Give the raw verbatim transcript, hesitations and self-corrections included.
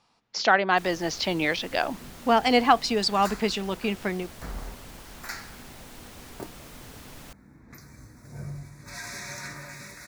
starting my business ten years ago. Well, and it helps you as well because you're looking for new